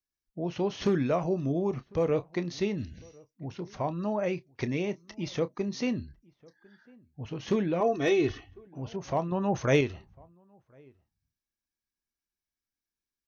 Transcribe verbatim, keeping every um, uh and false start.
Och så sulla ho mor på röcken sin, och så fann ho ei knet i söcken sin. Och så sulla ho mer, och så fann ho no fler.